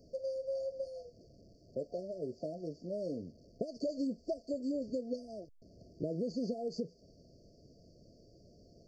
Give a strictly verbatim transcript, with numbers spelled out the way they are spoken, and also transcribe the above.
What the hell? He found his name. That's because you fucking used the wrong. Now this is how it's...